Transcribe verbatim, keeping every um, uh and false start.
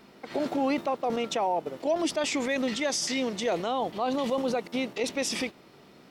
concluir totalmente a obra. Como está chovendo um dia sim, um dia não, nós não vamos aqui especificar